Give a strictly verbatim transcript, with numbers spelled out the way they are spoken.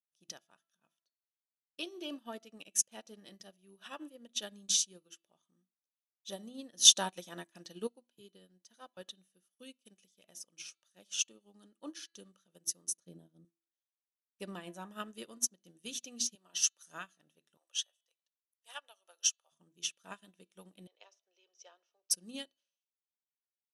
Kita-Fachkraft. In dem heutigen Expertinnen-Interview haben wir mit Janine Schier gesprochen. Janine ist staatlich anerkannte Logopädin, Therapeutin für frühkindliche Ess- und Sprechstörungen und Stimmpräventionstrainerin. Gemeinsam haben wir uns mit dem wichtigen Thema Sprachentwicklung beschäftigt. Wir haben darüber gesprochen, wie Sprachentwicklung in den ersten Lebensjahren funktioniert,